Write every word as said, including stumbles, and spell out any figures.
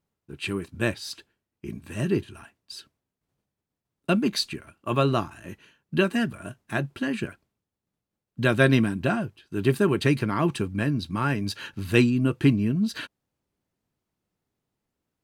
that showeth best in varied lights. A mixture of a lie doth ever add pleasure. Doth any man doubt that if there were taken out of men's minds vain opinions,